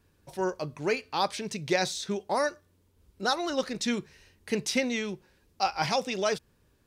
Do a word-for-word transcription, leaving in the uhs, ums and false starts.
offer a great option to guests who aren't not only looking to continue a, a healthy life,